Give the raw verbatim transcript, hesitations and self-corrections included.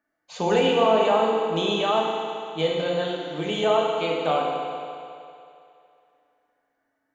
சுளைவாயாள் நீயார் என்றனள் விளியார் கேட்டாள்.